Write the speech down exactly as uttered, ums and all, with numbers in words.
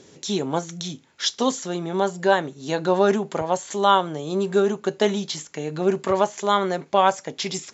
Какие мозги? Что своими мозгами? Я говорю православная, я не говорю католическая, я говорю православная Пасха через